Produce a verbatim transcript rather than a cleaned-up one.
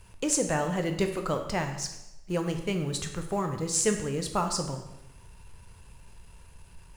Isabelle had a difficult task. The only thing was to perform it as simply as possible.